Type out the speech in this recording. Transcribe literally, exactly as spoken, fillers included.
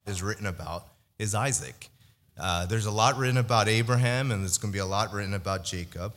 is written about is Isaac. Uh, there's a lot written about Abraham, and there's going to be a lot written about Jacob.